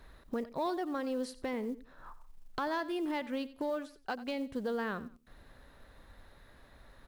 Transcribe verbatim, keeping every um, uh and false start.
When all the money was spent, Aladdin had recourse again to the lamp.